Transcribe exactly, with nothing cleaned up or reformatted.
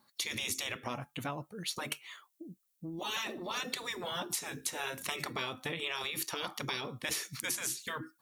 to these data product developers? Like, what what do we want to, to think about? That, you know, you've talked about this. This is your